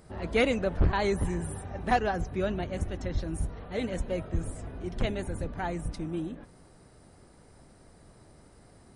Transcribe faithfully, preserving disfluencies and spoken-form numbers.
Getting the prizes, that was beyond my expectations. I didn't expect this. It came as a surprise to me.